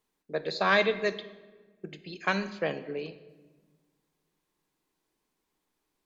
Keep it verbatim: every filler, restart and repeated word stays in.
but decided that it would be unfriendly.